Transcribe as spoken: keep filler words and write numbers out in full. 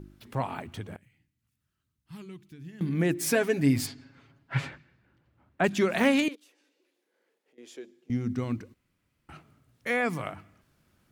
pride today. I looked at him, mid-seventies. At your age? He said, you don't ever